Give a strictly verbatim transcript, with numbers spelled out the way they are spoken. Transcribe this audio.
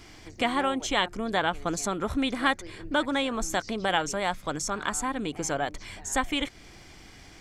که هر آنچه اکنون در افغانستان رخ می‌دهد به گونه مستقیم بر اوضاع افغانستان اثر می‌گذارد. سفیر